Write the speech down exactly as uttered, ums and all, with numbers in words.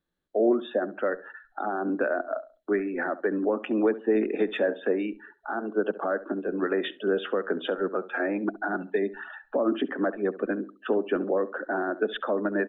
old centre, and uh, we have been working with the H S E and the department in relation to this for a considerable time, and the voluntary committee have put in Trojan work. Uh, this culminated